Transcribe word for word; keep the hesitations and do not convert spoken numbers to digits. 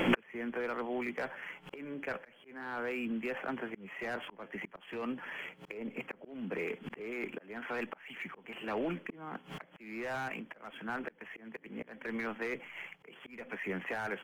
presidente de la República en Cartagena de Indias antes de iniciar su participación en esta cumbre de la Alianza del Pacífico, que es la última actividad internacional del presidente Piñera en términos de giras presidenciales